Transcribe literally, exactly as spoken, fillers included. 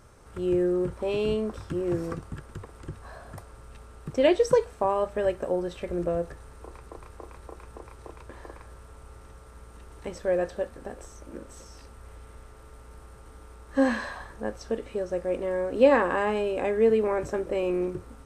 you. Thank you. Did I just, like, fall for, like, the oldest trick in the book? I swear, that's what, that's, that's, that's what it feels like right now. Yeah, I, I really want something